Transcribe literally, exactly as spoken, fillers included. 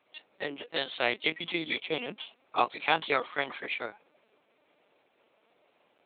and as a Deputy Lieutenant of the County of Renfrewshire.